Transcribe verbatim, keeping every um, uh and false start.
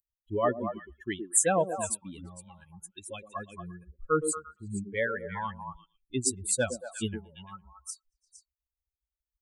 To argue that the tree itself must be in our minds is like arguing that the person whom we bear in mind is himself in our minds.